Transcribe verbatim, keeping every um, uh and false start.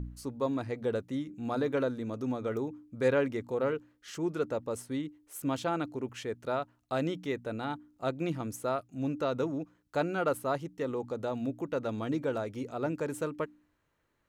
ಸುಬ್ಬಮ್ಮ ಹೆಗ್ಗಡತಿ, ಮಲೆಗಳಲ್ಲಿ ಮದುಮಗಳು, ಬೆರಳ್ಗೆ ಕೊರಳ್, ಶೂದ್ರ ತಪಸ್ವಿ, ಸ್ಮಶಾನ ಕುರುಕ್ಷೇತ್ರ, ಅನಿಕೇತನ, ಅಗ್ನಿಹಂಸ ಮುಂತಾದವು ಕನ್ನಡ ಸಾಹಿತ್ಯ ಲೋಕದ ಮುಕುಟದ ಮಣಿಗಳಾಗಿ ಅಲಂಕರಿಸಲ್ಪಟ್